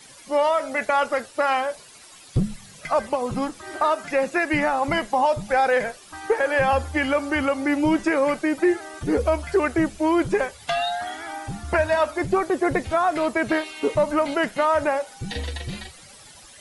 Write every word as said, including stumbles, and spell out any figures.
कौन मिटा सकता है? अब बहादुर, आप जैसे भी हैं हमें बहुत प्यारे हैं। पहले आपकी लंबी लंबी मूंछें होती थी, अब छोटी पूंछ है। पहले आपके छोटे छोटे कान होते थे, अब लंबे कान है।